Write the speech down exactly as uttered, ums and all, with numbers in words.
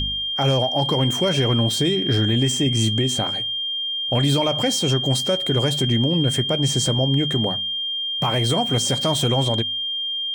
Alors, encore une fois, j'ai renoncé, je l'ai laissé exhiber sa raie. En lisant la presse, je constate que le reste du monde ne fait pas nécessairement mieux que moi. Par exemple, certains se lancent dans des